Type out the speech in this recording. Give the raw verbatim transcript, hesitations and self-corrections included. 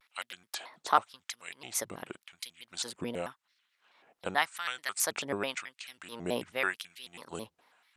I've been t- talking to my niece about it, continued Missus Greenabout, and I find that such an arrangement can be made very conveniently.